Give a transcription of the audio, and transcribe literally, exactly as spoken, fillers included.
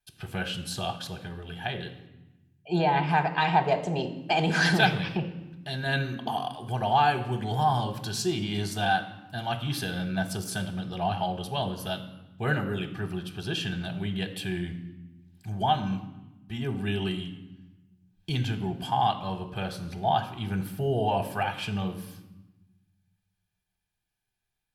this profession sucks, like I really hate it. Yeah, I have I have yet to meet anyone. Exactly. And then uh, what I would love to see is that, and like you said, and that's a sentiment that I hold as well, is that we're in a really privileged position in that we get to, one, be a really integral part of a person's life, even for a fraction of